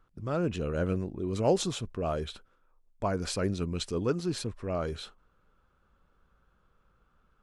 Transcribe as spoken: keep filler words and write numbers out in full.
The manager evidently was also surprised by the signs of Mister Lindsay's surprise.